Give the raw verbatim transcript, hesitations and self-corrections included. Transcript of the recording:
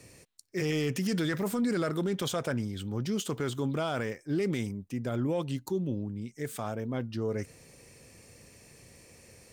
E ti chiedo di approfondire l'argomento satanismo, giusto per sgombrare le menti da luoghi comuni e fare maggiore